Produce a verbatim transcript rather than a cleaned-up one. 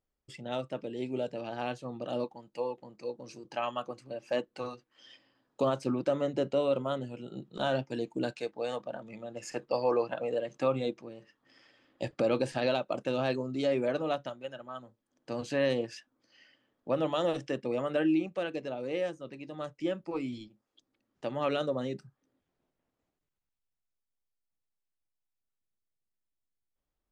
alucinado esta película, te va a dejar asombrado con todo, con todo, con su trama, con sus efectos, con absolutamente todo, hermano. Es una de las películas que, bueno, para mí merece todos los Grammy de la historia y pues espero que salga la parte dos algún día y vernoslas también, hermano. Entonces, bueno, hermano, este, te voy a mandar el link para que te la veas, no te quito más tiempo y estamos hablando, manito.